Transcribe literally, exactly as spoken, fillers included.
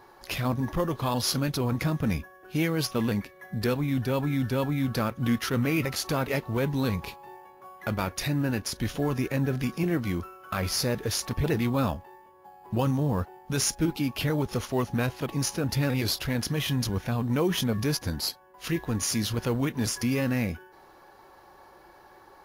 Cowden Protocol Cemento and Company. Here is the link, w w w dot nutramadex dot e c web link. About ten minutes before the end of the interview, I said a stupidity. Well. One more, the spooky care with the fourth method, instantaneous transmissions without notion of distance, frequencies with a witness D N A.